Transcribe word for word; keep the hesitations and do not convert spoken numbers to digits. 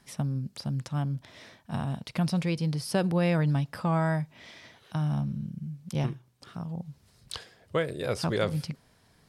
some some time uh, to concentrate in the subway or in my car. Um, yeah, mm. how? Well, yes, how we have. To...